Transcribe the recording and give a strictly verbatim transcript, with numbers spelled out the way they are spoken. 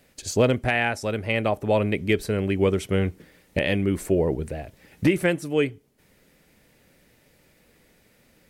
Just let him pass, let him hand off the ball to Nick Gibson and Lee Witherspoon, and move forward with that. Defensively,